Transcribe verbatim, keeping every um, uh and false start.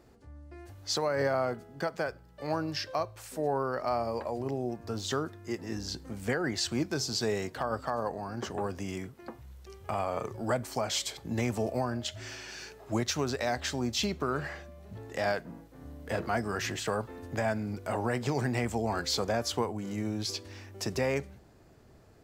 So I uh, got that orange up for uh, a little dessert. It is very sweet. This is a Cara Cara orange, or the uh, red-fleshed navel orange, which was actually cheaper at, at my grocery store than a regular navel orange. So that's what we used today.